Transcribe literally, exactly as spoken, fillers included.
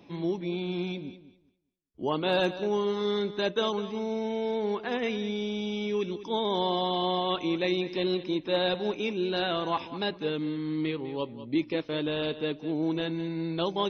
مبين وما كنت ترجو أن يلقى إليك الكتاب إلا رحمة من ربك فلا تكونن ظهيرا